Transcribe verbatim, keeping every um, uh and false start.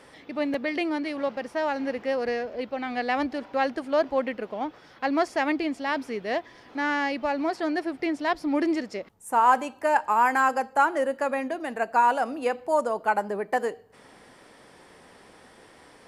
இப்போ இந்த பில்டிங் வந்து இவ்வளோ பெருசாக வளர்ந்துருக்கு. ஒரு இப்போ நாங்கள் லெவன்த்து டுவெல்த்து ஃப்ளோர் போட்டுட்ருக்கோம். ஆல்மோஸ்ட் செவன்டீன் ஸ்லாப்ஸ் இது. நான் இப்போ ஆல்மோஸ்ட் வந்து ஃபிஃப்டீன் ஸ்லாப்ஸ் முடிஞ்சிருச்சு. சாதிக்க ஆணாகத்தான் இருக்க வேண்டும் என்ற காலம் எப்போதோ கடந்து விட்டது.